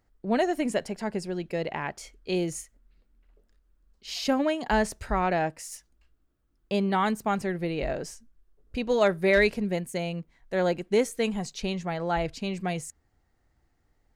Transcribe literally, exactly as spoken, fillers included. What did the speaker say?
one of the things that TikTok is really good at is showing us products in non-sponsored videos. People are very convincing. They're like, this thing has changed my life, changed my